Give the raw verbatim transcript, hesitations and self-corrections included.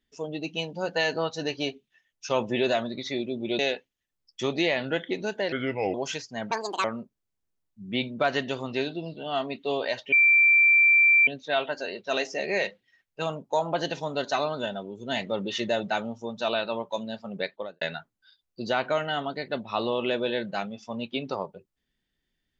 Phone যদি কিনতে হয় তাহলে তো হচ্ছে দেখি সব ভিডিওতে, আমি তো কিছু ইউটিউব ভিডিওতে যদি অ্যান্ড্রয়েড কিনতে হয় তাহলে অবশ্যই স্ন্যাপড্রাগন, কারণ বিগ বাজেট যখন, যেহেতু তুমি আমি তো এস টোয়েন্টি আলট্রা চালাইছি আগে, তখন কম বাজেটে ফোন ধর চালানো যায় না, বুঝো না, একবার বেশি দামি ফোন চালায় তো আবার কম দামি ফোন ব্যাক করা যায় না। তো যার কারণে আমাকে একটা ভালো লেভেলের দামি ফোনই কিনতে হবে।